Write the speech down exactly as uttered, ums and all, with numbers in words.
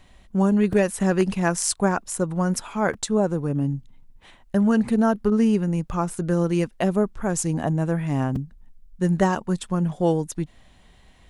One regrets having cast scraps of one's heart to other women, and one cannot believe in the possibility of ever pressing another hand than that which one holds between